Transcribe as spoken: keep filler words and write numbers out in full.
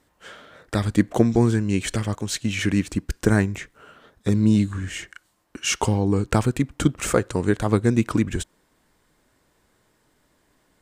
Estava tipo com bons amigos, estava a conseguir gerir tipo treinos, amigos, escola, estava tipo tudo perfeito, estão a ver? Estava grande equilíbrio.